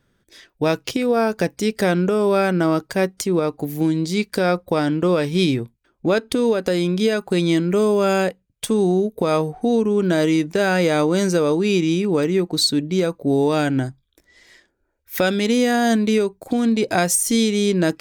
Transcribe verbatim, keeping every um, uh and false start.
Wakiwa katika ndoa na wakati wa kuvunjika kwa ndoa hiyo, watu wataingia kwenye ndoa tu kwa uhuru na ridhaa ya wenza wawili waliokusudia kuoana. Familia ndiyo kundi asili na